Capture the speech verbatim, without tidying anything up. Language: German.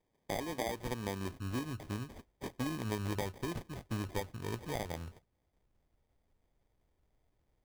Alle weiteren männlichen Jugendteams spielen in den jeweils höchsten Spielklassen elf Jahrgangs.